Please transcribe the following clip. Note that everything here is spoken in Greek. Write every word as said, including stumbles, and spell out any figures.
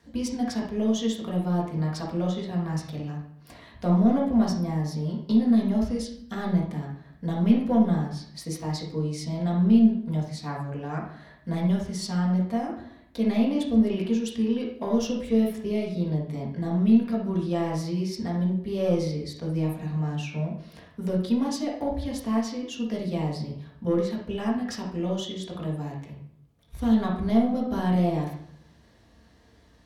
Επίσης να ξαπλώσεις στο κρεβάτι, να ξαπλώσεις ανάσκελα. Το μόνο που μας νοιάζει είναι να νιώθεις άνετα, να μην πονάς στη στάση που είσαι, να μην νιώθεις άβολα, να νιώθεις άνετα και να είναι η σπονδυλική σου στήλη όσο πιο ευθεία γίνεται. Να μην καμπουριάζεις, να μην πιέζεις το διάφραγμά σου. Δοκίμασε όποια στάση σου ταιριάζει. Μπορείς απλά να ξαπλώσεις στο κρεβάτι. Θα αναπνέουμε παρέα.